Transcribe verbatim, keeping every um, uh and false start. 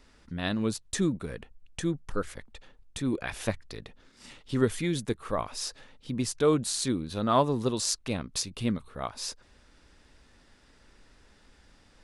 Man was too good, too perfect, too affected. He refused the cross. He bestowed sous on all the little scamps he came across.